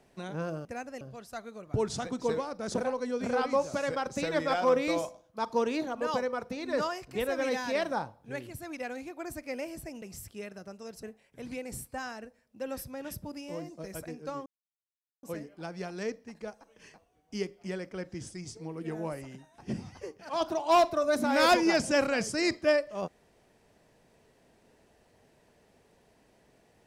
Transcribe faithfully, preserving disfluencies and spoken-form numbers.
Por saco y corbata. Por saco y corbata, eso fue lo que yo dije. Ramón Pérez Martínez, Macorís, Macorís, Ramón no, Pérez Martínez, no es que viene de la izquierda. No sí. es que se viraron, es que acuérdense que el eje es en la izquierda, tanto del ser, el bienestar de los menos pudientes. Oye, oye, Entonces, oye, la dialéctica y, y el eclecticismo lo llevó ahí. otro, otro de esa Nadie época. se resiste. Oh.